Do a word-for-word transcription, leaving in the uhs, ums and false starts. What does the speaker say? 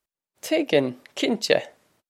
Tuigeann, cinnte